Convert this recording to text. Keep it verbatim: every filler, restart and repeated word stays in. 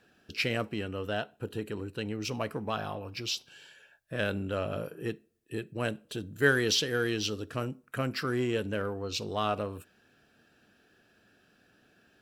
the champion of that particular thing. He was a microbiologist, and uh, it it went to various areas of the con- country, and there was a lot of